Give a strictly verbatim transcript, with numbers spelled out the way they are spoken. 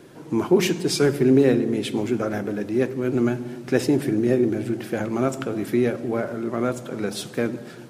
وماهوش التسعين في المئة اللي مش موجود على البلديات، وإنما ثلاثين في المئة اللي موجود فيها المناطق الريفية والمناطق السكان